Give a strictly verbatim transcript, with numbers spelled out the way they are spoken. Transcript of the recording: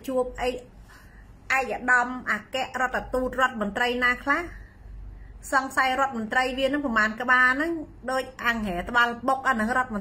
chụp ai ai dạ đom à kẹ rót là tu rót bằng tray na khá xong say rót bằng tray viên nó của màn các ba nó đôi ăn hẻ ta ba bốc ăn nó rót